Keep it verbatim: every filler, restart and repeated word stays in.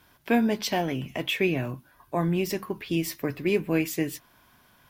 Vermicelli, a trio, or musical piece for three voices.